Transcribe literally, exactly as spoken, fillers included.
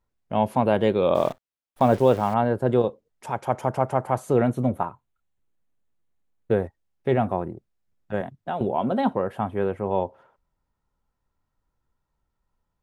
然后放在这个放在桌子上，然后它就歘歘歘歘歘歘四个人自动发，对，非常高级。对，但我们那会儿上学的时候，